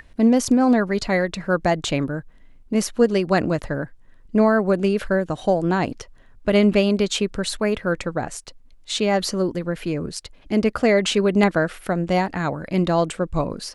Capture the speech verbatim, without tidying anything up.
When Miss Milner retired to her bedchamber, Miss Woodley went with her, nor would leave her the whole night, but in vain did she persuade her to rest. She absolutely refused, and declared she would never from that hour indulge repose.